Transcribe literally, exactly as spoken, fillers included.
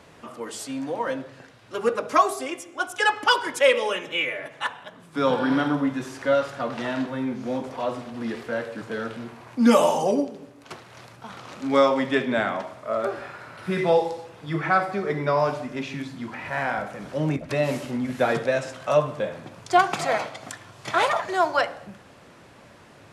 For Seymour, and with the proceeds, let's get a poker table in here. Phil, remember we discussed how gambling won't positively affect your therapy? No. Well, we did now. Uh, people, you have to acknowledge the issues you have, and only then can you divest of them. Doctor, I don't know what